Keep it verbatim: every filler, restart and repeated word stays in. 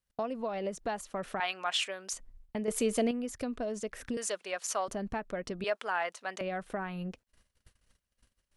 Olive oil is best for frying mushrooms, and the seasoning is composed exclusively of salt and pepper to be applied when they are frying.